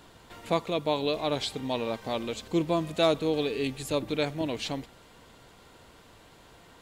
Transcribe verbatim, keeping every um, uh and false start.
Faktla bağlı araşdırmalar aparılır. Qurban Vidadi oğlu Elgiz Abdurrahmanov Şam